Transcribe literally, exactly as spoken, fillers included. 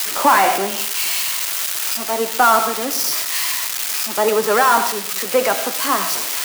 quietly. Nobody bothered us. Nobody was around to, to dig up the past.